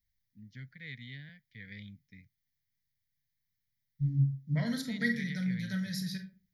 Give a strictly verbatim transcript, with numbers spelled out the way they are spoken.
Yo creería que veinte. Mm, Vámonos con Sí, yo veinte, yo creería que también, yo también veinte estoy seguro.